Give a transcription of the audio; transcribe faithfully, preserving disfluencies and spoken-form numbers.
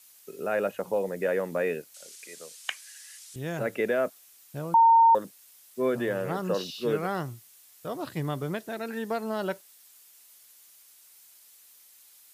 לילה שחור מגיע יום בהיר, אז כאילו, suck it up, all good, yeah, it's all good. טוב אחי, מה באמת נראה לי דיברנו על